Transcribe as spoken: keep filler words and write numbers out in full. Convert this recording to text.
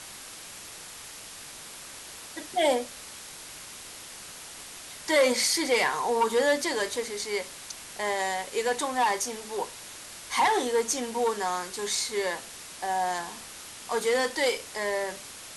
对对，是这样。我觉得这个确实是，呃，一个重大的进步。还有一个进步呢，就是呃，我觉得对，呃。